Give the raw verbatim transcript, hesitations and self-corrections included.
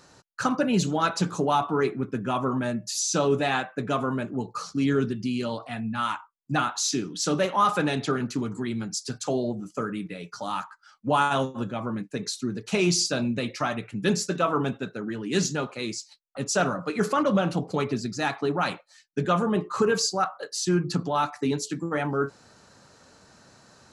companies want to cooperate with the government so that the government will clear the deal and not, not sue. So they often enter into agreements to toll the thirty-day clock while the government thinks through the case, and they try to convince the government that there really is no case, et cetera. But your fundamental point is exactly right. The government could have sued to block the Instagram merger